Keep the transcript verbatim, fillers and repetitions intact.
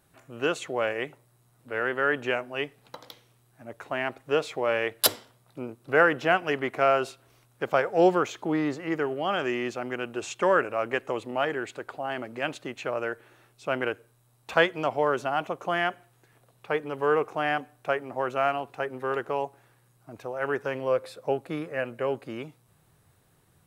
this way, very, very gently, and a clamp this way, and very gently, because if I over squeeze either one of these, I'm going to distort it. I'll get those miters to climb against each other. So I'm going to tighten the horizontal clamp, tighten the vertical clamp, tighten horizontal, tighten vertical, until everything looks okie and dokie.